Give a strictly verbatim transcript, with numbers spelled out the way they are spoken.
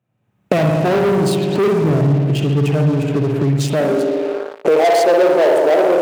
And for these freedmen, which is the term used for the freed slaves, they have several goals. One of